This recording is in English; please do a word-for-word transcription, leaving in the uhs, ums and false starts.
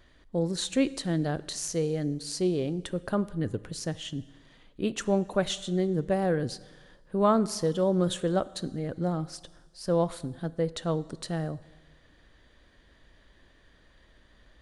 All the street turned out to see and, seeing, to accompany the procession, each one questioning the bearers, who answered almost reluctantly at last, so often had they told the tale.